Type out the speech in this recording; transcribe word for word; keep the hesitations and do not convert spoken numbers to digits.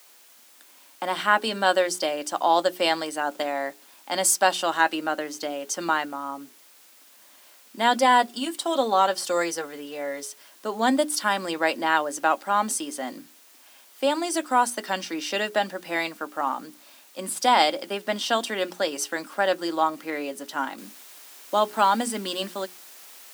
And a happy Mother's Day to all the families out there, and a special happy Mother's Day to my mom. Now, Dad, you've told a lot of stories over the years, but one that's timely right now is about prom season. Families across the country should have been preparing for prom. Instead, they've been sheltered in place for incredibly long periods of time. While prom is a meaningful